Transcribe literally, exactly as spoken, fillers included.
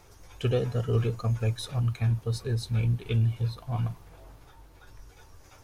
Today the rodeo complex on campus is named in his honor.